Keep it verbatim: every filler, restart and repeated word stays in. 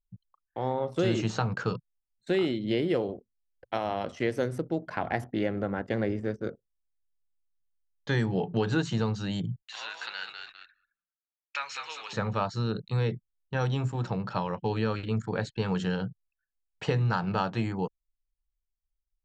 哦，所就是去以上课。所以也有呃学生是不考 S B M 的嘛？这样的意思是？对，我我就是其中之一，就是可能当时候我想法是因为要应付统考，然后要应付 S B M，我觉得偏难吧，对于我